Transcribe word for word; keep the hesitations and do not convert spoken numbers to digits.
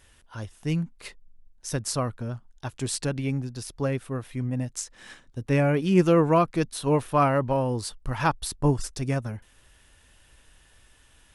"I think," said Sarka, after studying the display for a few minutes, "that they are either rockets or fireballs, perhaps both together."